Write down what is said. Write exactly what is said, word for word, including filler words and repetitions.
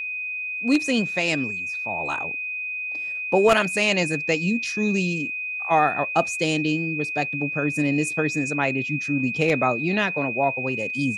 we've seen families fall out. But what I'm saying is if that you truly are an upstanding, respectable person, and this person is somebody that you truly care about, you're not going to walk away that easy.